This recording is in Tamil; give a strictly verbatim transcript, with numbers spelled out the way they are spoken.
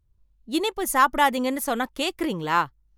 இனிப்பு சாப்பிடாதீங்கன்னு சொன்னா கேக்குறீங்களா?